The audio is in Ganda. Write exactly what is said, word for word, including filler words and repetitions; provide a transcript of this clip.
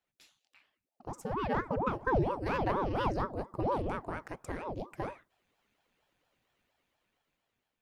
osubiraho omwenda mu mwezi ogw'ekkumi na gwakatandika.